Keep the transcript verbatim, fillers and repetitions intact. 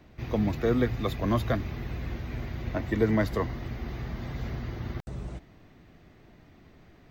como ustedes los conozcan. Aquí les muestro.